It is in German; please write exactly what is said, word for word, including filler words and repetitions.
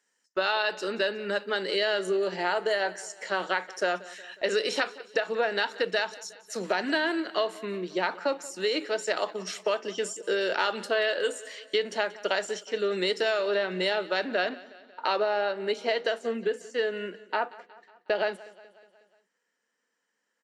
Bad und dann hat man eher so Herbergscharakter. Also ich habe darüber nachgedacht, zu wandern auf dem Jakobsweg, was ja auch ein sportliches äh, Abenteuer ist. Jeden Tag dreißig Kilometer oder mehr wandern. Aber mich hält das so ein bisschen ab, daran